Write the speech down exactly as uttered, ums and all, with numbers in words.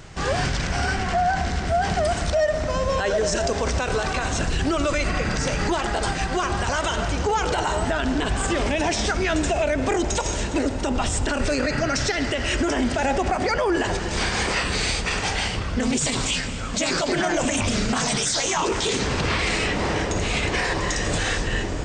Hai osato portarla a casa? Non lo vedi che cos'è? Guardala, guardala, avanti, guardala! Dannazione, lasciami andare, brutto, brutto bastardo irriconoscente! Non hai imparato proprio nulla! Non mi senti? Jacob, non lo vedi il male dei suoi occhi?